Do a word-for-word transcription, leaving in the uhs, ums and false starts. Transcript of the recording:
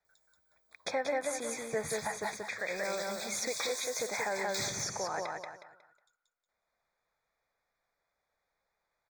Kevin sees this as a betrayal and he switches to the Hellions squad.